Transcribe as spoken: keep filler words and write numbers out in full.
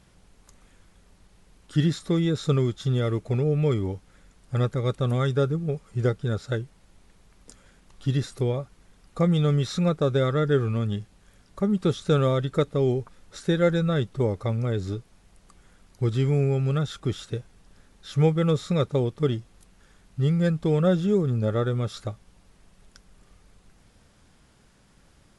キリストイエスのうちにあるこの思いをあなた方の間でも抱きなさい。キリストは神の御姿であられるのに、神としての在り方を捨てられないとは考えず、ご自分を虚しくして、しもべの姿をとり、人間と同じようになられました。